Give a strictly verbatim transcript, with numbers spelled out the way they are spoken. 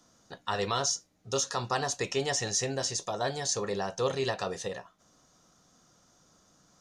Además, dos campanas pequeñas en sendas espadañas sobre la torre y la cabecera.